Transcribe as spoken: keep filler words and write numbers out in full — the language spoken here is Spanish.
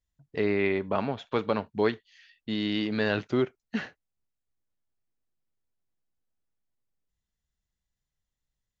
Eh, vamos, pues bueno, voy y me da el tour.